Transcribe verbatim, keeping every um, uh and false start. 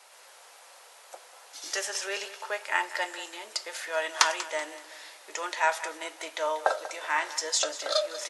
This is really quick and convenient. If you are in a hurry, then you don't have to knit the dough with your hand, just use